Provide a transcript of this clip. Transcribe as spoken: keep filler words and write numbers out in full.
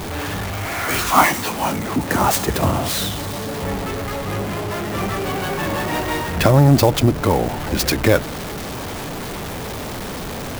We find the one who cast it on us. Talion's ultimate goal is to get